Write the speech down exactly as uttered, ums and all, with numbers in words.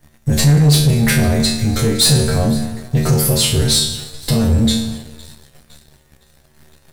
Materials being tried include silicon, nickel phosphorus, diamond,